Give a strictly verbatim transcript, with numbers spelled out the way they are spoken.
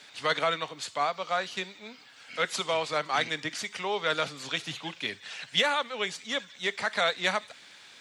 Ich war gerade noch im Spa-Bereich hinten. Ötze war auf seinem eigenen Dixie-Klo. Wir lassen es richtig gut gehen. Wir haben übrigens, ihr, ihr Kacker, ihr habt